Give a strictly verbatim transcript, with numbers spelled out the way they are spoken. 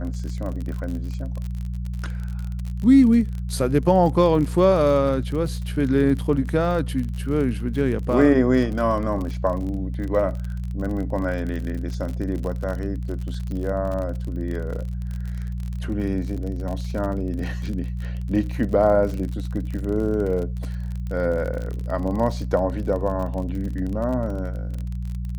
une session avec des vrais musiciens, quoi. Oui, oui, ça dépend encore une fois, euh, tu vois, si tu fais de l'électronica, tu, tu vois, je veux dire, il n'y a pas... Oui, oui, non, non, mais je parle où, tu vois, même qu'on a les, les, les synthés, les boîtes à rythme, tout ce qu'il y a, tous les, euh, tous les, les anciens, les, les, les, les Cubase, les, tout ce que tu veux, euh, euh, à un moment, si tu as envie d'avoir un rendu humain, euh,